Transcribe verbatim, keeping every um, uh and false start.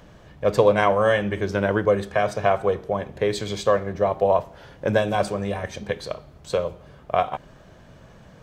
you know, till an hour in, because then everybody's past the halfway point. Pacers are starting to drop off, and then that's when the action picks up. So. Uh,